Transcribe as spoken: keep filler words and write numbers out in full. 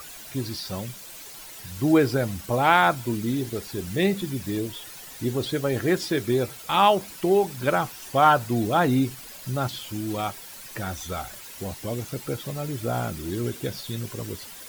aquisição do exemplar do livro A Semente de Deus e você vai receber autografado aí na sua casa. O autógrafo é personalizado, eu é que assino para você.